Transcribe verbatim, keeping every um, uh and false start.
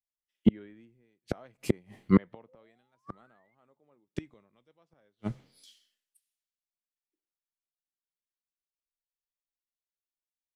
Y hoy dije, ¿sabes qué? Me he portado bien en la semana, vamos a no como el gustico, ¿no? ¿No te pasa eso?